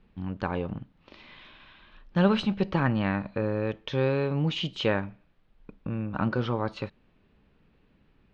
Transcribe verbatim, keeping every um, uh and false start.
dają. No ale właśnie pytanie, czy musicie angażować się w